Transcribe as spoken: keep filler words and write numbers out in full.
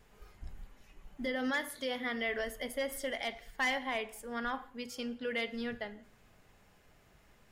The Domesday Hundred was assessed at five heights, one of which included Newton.